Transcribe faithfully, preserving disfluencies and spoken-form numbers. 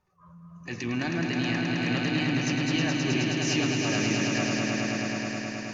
El tribunal mantenía que no tenían ni siquiera jurisdicción para violentar.